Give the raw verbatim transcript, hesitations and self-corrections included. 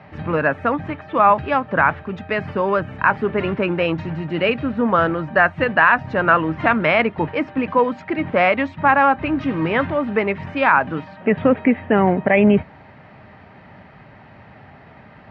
exploração sexual e ao tráfico de pessoas. A superintendente de Direitos Humanos da SEDAST, Ana Lúcia Américo, explicou os critérios para o atendimento aos beneficiados. Pessoas que estão para iniciar